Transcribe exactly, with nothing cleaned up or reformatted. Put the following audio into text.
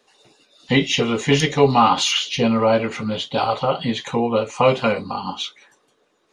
Each of the physical masks generated from this data is called a photomask.